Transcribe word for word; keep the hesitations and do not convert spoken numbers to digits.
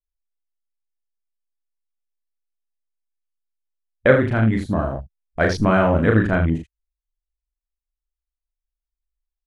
Every time you smile, I smile, and every time you